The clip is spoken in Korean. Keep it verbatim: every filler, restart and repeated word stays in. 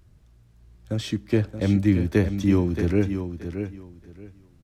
그냥 쉽게 엠디 의대, 디오 의대를